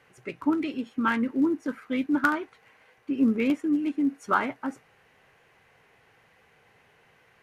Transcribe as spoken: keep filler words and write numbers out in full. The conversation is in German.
Jetzt bekunde ich meine Unzufriedenheit, die im Wesentlichen zwei Aspekte